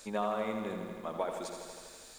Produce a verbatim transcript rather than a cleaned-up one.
nine, and my wife was